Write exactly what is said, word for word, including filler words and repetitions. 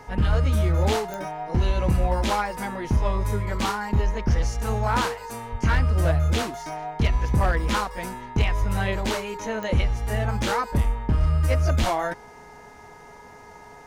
Another year older, a little more wise, memories flow through your mind as they crystallize. Time to let loose, get this party hopping, dance the night away till the hits that I'm dropping. It's a part